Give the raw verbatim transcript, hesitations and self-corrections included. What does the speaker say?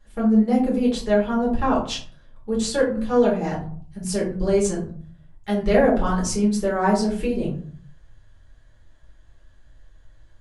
From the neck of each there hung a pouch, which certain colour had, and certain blazon, and thereupon it seems their eyes are feeding.